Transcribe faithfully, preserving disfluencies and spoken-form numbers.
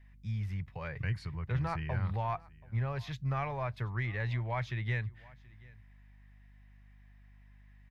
easy play. Makes it look There's easy, not yeah. a lot, you know, it's just not a lot to read as you watch it again.